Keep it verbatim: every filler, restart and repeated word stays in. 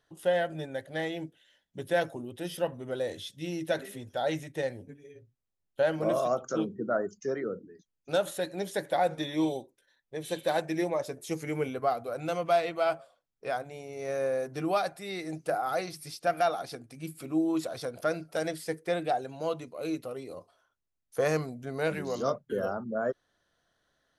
كفايه يا ابني انك نايم بتاكل وتشرب ببلاش، دي تكفي، انت عايز ايه تاني؟ فاهم؟ ونفسك اه اكتر من كده هيفتري ولا ايه؟ نفسك نفسك تعدي اليوم، نفسك تعدي اليوم عشان تشوف اليوم اللي بعده. انما بقى ايه بقى يعني؟ آه، دلوقتي انت عايز تشتغل عشان تجيب فلوس، عشان فانت نفسك ترجع للماضي بأي طريقة. فاهم دماغي ولا بالظبط يا إيه؟ عم.